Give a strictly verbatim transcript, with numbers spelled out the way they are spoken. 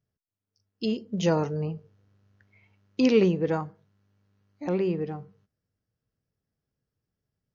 I giorni. Il libro. El libro.